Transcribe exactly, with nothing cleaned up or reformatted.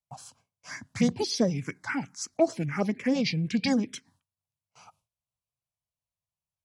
People say that cats often have occasion to do it.